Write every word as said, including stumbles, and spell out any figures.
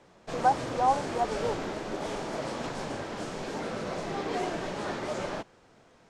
He must be all in the other room.